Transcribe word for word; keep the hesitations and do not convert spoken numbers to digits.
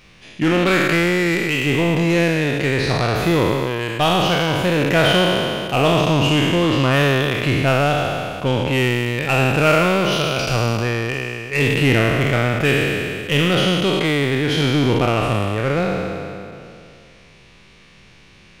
Y un hombre que llegó un día que desapareció. Vamos a conocer el caso, hablamos con su hijo Ismael Quijada, con quien adentrarnos hasta donde él quiera, lógicamente, en un asunto que debió ser duro para la familia, ¿verdad?